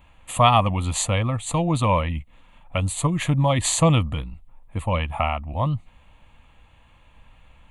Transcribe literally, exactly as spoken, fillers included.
Father was a sailor, so was I, and so should my son have been, if I had had one.